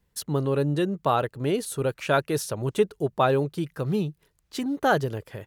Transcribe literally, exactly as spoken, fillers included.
इस मनोरंजन पार्क में सुरक्षा के समुचित उपायों की कमी चिंताजनक है।